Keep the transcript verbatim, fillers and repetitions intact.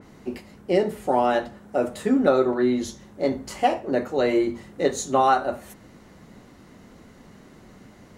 in front of two notaries, and technically it's not a